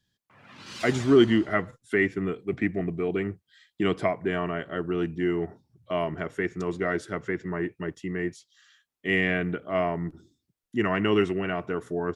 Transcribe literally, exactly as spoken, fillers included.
I just really do have faith in the, the people in the building, you know, top down. I, I really do um, have faith in those guys, have faith in my, my teammates. And, um, you know, I know there's a win out there for us.